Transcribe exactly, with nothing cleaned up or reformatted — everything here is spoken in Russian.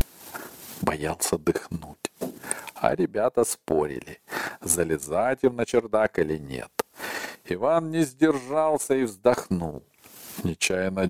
боялся дыхнуть. А ребята спорили, залезать им на чердак или нет. Иван не сдержался и вздохнул. Нечаянно